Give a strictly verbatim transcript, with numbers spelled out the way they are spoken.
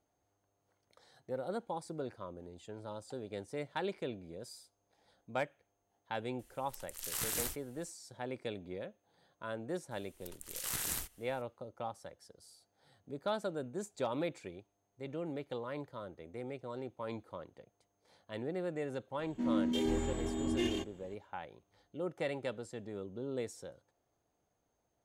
There are other possible combinations also. We can say helical gears, but having cross axis. So, you can see this helical gear and this helical gear, they are cross axis. Because of the this geometry, they do not make a line contact, they make only point contact. And whenever there is a point contact, the exclusion will be very high, load carrying capacity will be lesser.